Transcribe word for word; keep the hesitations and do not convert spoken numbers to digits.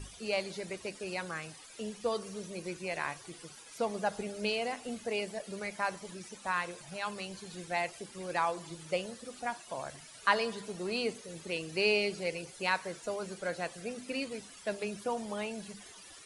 e L G B T Q I A mais, em todos os níveis hierárquicos. Somos a primeira empresa do mercado publicitário realmente diversa e plural de dentro para fora. Além de tudo isso, empreender, gerenciar pessoas e projetos incríveis, também sou mãe de